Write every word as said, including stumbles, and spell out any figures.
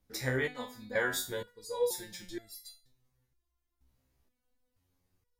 criterion of embarrassment was also introduced.